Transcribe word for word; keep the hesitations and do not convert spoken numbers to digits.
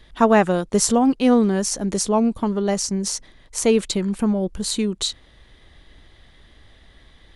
However, this long illness and this long convalescence saved him from all pursuit.